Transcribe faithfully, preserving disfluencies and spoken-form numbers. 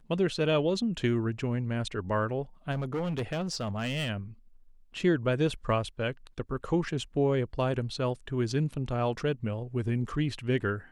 Mother said I wasn't to, rejoined Master Bartle. I'm a-going to have some, I am. Cheered by this prospect, the precocious boy applied himself to his infantile treadmill with increased vigor.